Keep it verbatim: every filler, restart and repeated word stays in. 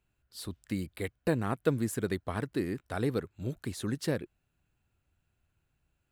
சுத்தி கெட்ட நாத்தம் வீசுறதை பார்த்து தலைவர் மூக்கை சுளிச்சாரு.